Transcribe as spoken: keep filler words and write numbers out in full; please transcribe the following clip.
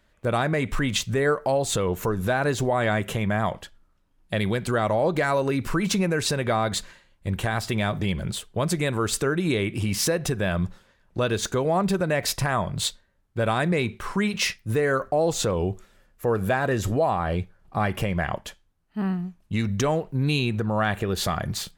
that I may preach there also, for that is why I came out. And he went throughout all Galilee, preaching in their synagogues and casting out demons. Once again, verse thirty-eight, he said to them, let us go on to the next towns, that I may preach there also, for that is why I came out. Hmm. You don't need the miraculous signs.